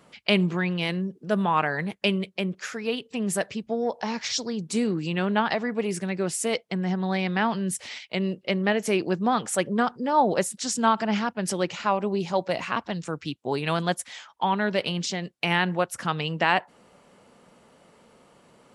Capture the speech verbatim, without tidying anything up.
and bring in the modern and, and create things that people actually do. You know, not everybody's going to go sit in the Himalayan mountains and, and meditate with monks. Like, not, no, it's just not going to happen. So like, how do we help it happen for people, you know, and let's honor the ancient and what's coming. That